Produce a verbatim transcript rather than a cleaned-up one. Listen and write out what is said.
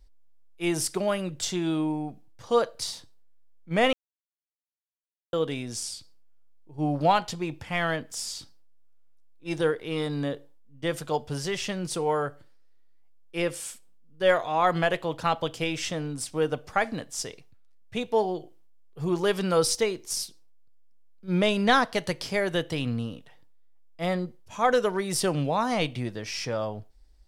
is going to put many abilities who want to be parents either in difficult positions, or if there are medical complications with a pregnancy. People who live in those states may not get the care that they need. And part of the reason why I do this show